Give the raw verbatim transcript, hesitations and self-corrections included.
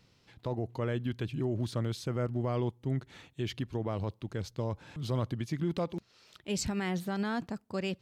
tagokkal együtt egy jó húszan összeverbuválódtunk, és kipróbálhattuk ezt a zanati bicikliutat. És ha más zanat, akkor épp